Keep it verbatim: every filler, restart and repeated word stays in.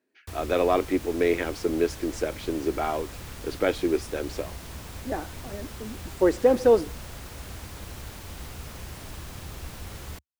uh, that a lot of people may have some misconceptions about, especially with stem cells. Yeah, for stem cells,